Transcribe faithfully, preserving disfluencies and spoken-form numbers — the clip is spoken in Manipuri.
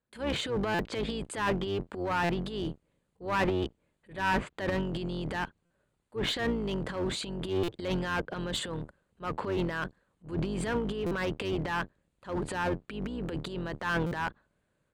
ꯅꯤꯊꯣꯏꯁꯨꯕ ꯆꯍꯤꯆꯥꯒꯤ ꯄꯨꯋꯥꯔꯤꯒꯤ ꯋꯥꯔꯤ ꯔꯥꯖ ꯇꯔꯪꯒꯤꯅꯤꯗ ꯀꯨꯁꯟ ꯅꯤꯡꯊꯧꯁꯤꯡꯒꯤ ꯂꯩꯉꯥꯛ ꯑꯃꯁꯨꯡ ꯃꯈꯣꯏꯅ ꯕꯨꯙꯤꯖꯝꯒꯤ ꯃꯥꯏꯀꯩꯗ ꯊꯧꯖꯥꯜ ꯄꯤꯕꯤꯕꯒꯤ ꯃꯇꯥꯡꯗ